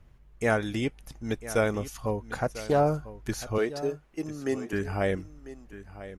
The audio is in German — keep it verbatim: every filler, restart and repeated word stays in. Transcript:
Er lebt mit seiner Frau Katja bis heute in Mindelheim.